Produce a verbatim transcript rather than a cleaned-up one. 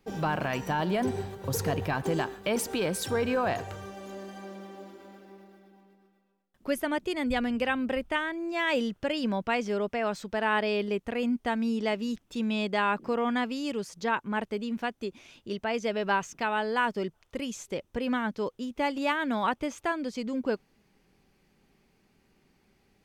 barra Italian o scaricate la S B S Radio app. Questa mattina andiamo in Gran Bretagna, il primo paese europeo a superare le trentamila vittime da coronavirus. Già martedì infatti il paese aveva scavallato il triste primato italiano, attestandosi dunque